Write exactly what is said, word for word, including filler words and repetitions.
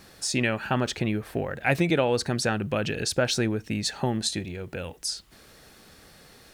So, you know, how much can you afford? I think it always comes down to budget, especially with these home studio builds.